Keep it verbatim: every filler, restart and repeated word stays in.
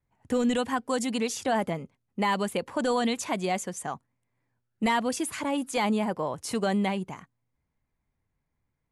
돈으로 바꿔주기를 싫어하던 나봇의 포도원을 차지하소서. 나봇이 살아있지 아니하고 죽었나이다.